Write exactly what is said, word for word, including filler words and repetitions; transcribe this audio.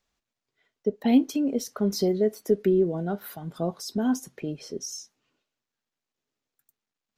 The painting is considered to be one of Van Gogh's masterpieces.